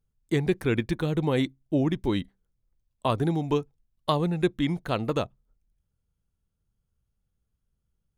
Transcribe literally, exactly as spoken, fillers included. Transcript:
എന്റെ ക്രെഡിറ്റ് കാഡുമായി ഓടിപ്പോയി. അതിനുമുമ്പ് അവൻ എന്റെ പിൻ കണ്ടതാ.